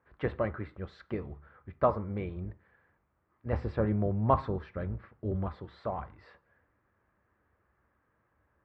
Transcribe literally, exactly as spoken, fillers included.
just by increasing your skill, which doesn't mean necessarily more muscle strength or muscle size.